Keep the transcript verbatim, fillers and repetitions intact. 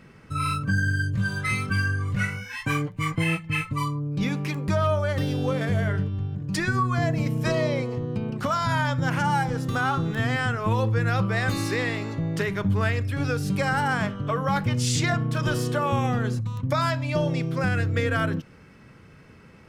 You can go anywhere, do anything, climb the highest mountain and open up and sing. Take a plane through the sky, a rocket ship to the stars, find the only planet made out of